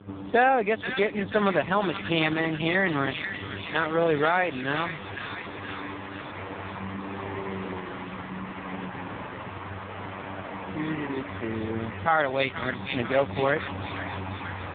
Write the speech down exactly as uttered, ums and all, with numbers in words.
So I guess we're getting some of the helmet cam in here, and we're not really riding now. Tired of waiting. We're just going to go for it.